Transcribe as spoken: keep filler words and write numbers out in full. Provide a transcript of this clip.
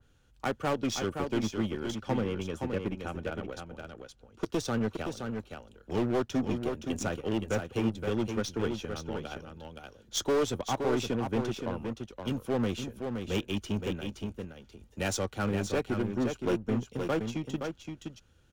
I proudly served for thirty-three years, culminating as the Deputy Commandant at West Point. Put this on your calendar. World War Two weekend inside Old Bethpage Village Restoration on Long Island. Scores of operational vintage armor in formation, May eighteenth and nineteenth. Nassau County Executive Bruce Blakeman invites you to